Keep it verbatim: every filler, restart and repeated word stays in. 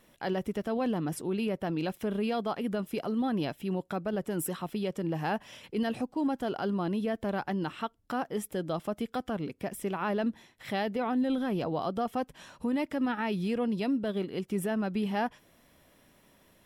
التي تتولى مسؤولية ملف الرياضة أيضا في ألمانيا، في مقابلة صحفية لها إن الحكومة الألمانية ترى أن حق استضافة قطر لكأس العالم خادع للغاية، وأضافت: هناك معايير ينبغي الالتزام بها